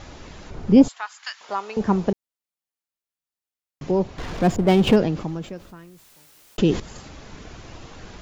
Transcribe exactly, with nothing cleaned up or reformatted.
This trusted plumbing company both residential and commercial clients for decades.